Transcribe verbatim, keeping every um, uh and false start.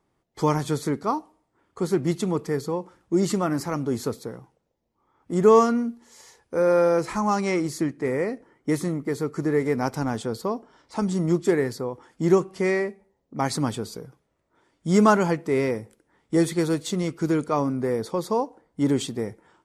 부활하셨을까? 그것을 믿지 못해서 의심하는 사람도 있었어요. 이런 어, 상황에 있을 때 예수님께서 그들에게 나타나셔서 삼십육 절에서 이렇게 말씀하셨어요. 이 말을 할 때에 예수께서 친히 그들 가운데 서서 이르시되